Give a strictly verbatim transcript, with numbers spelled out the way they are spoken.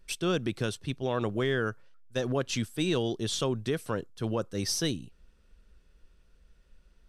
stood because people aren't aware that what you feel is so different to what they see.